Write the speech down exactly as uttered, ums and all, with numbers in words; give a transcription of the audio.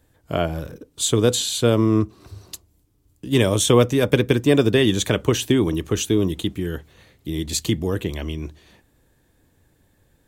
Uh, so that's, um, you know, so at the, but, but at the end of the day, you just kind of push through. When you push through and you keep your, you know, you just keep working. I mean,